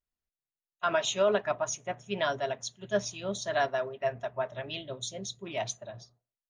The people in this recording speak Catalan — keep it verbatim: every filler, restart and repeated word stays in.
Amb això, la capacitat final de l'explotació serà de huitanta-quatre mil nou-cents pollastres.